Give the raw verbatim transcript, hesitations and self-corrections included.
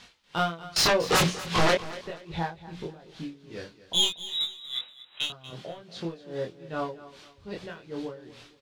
Um, so it's great that we have people like you yeah. um, on Twitter, you know, putting out your word.